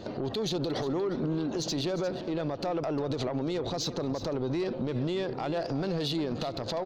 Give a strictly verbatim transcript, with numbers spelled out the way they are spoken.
وتوجد الحلول للاستجابة إلى مطالب الوظيفة العمومية، وخاصة المطالب هذه مبنية على منهجية نتاع تفاوض.